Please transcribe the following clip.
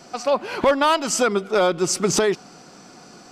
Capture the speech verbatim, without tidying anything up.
or non-dispensational